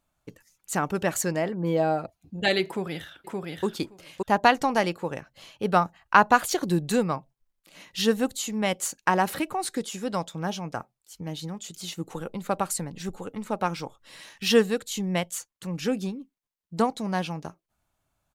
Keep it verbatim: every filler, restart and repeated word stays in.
C'est un peu personnel, mais euh, D'aller courir, courir. ok. T'as pas le temps d'aller courir. Eh ben, à partir de demain, je veux que tu mettes à la fréquence que tu veux dans ton agenda. Imaginons, tu te dis, je veux courir une fois par semaine, je veux courir une fois par jour. Je veux que tu mettes ton jogging dans ton agenda.